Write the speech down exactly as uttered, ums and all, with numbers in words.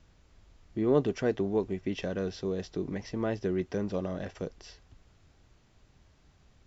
we want to try to work with each other so as to maximise the returns on our efforts